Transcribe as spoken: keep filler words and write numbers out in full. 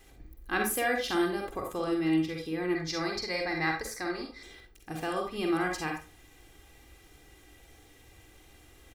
I'm Sarah Chanda, Portfolio Manager here, and I'm joined today by Matt Bisconi, a fellow P M on our tax.